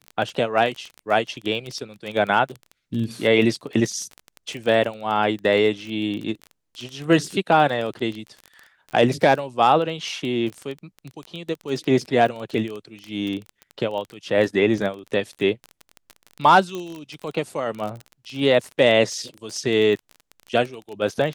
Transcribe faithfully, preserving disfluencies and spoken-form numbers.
acho que é Riot, Riot Games, se eu não estou enganado. Isso. E aí eles, eles tiveram a ideia de, de diversificar, né, eu acredito. Aí eles criaram o Valorant, e foi um pouquinho depois que eles criaram aquele outro de que é o Auto Chess deles, né, o T F T. Mas, o, de qualquer forma, de F P S, você já jogou bastante?